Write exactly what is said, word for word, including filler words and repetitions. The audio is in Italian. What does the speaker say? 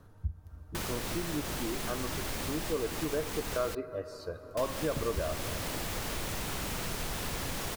I consigli T hanno sostituito le più vecchie frasi S, oggi abrogate.